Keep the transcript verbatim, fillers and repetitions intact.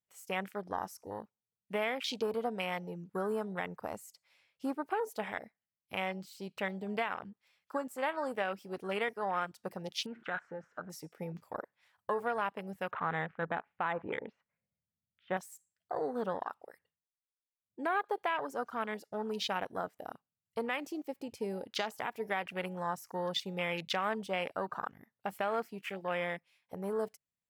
to Stanford Law School. There, she dated a man named William Rehnquist. He proposed to her, and she turned him down. Coincidentally, though, he would later go on to become the Chief Justice of the Supreme Court, overlapping with O'Connor for about five years. Just a little awkward. Not that that was O'Connor's only shot at love, though. In nineteen fifty-two, just after graduating law school, she married John J. O'Connor, a fellow future lawyer, and they lived